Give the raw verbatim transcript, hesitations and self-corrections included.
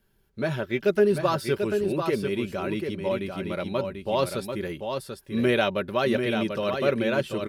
میں حقیقتاً اس بات سے خوش ہوں کہ میری گاڑی کی باڈی کی مرمت بہت سستی رہی۔ میرا بٹوا یقینی طور پر میرا شکر